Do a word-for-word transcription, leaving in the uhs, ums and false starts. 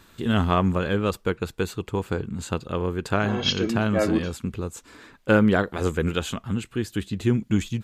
innehaben, weil Elversberg das bessere Torverhältnis hat, aber wir teilen, ja, wir teilen uns ja, den ersten Platz. Ähm, ja, also wenn du das schon ansprichst, durch die, durch die